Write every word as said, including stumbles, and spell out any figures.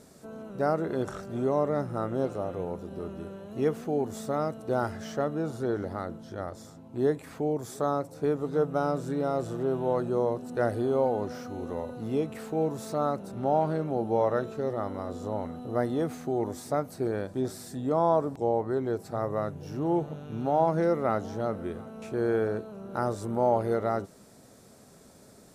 در اختیار همه قرار داده. یه فرصت ده شب ذوالحجه است. یک فرصت طبق بعضی از روایات دهه عاشورا، یک فرصت ماه مبارک رمضان و یک فرصت بسیار قابل توجه ماه رجبه که از ماه رجب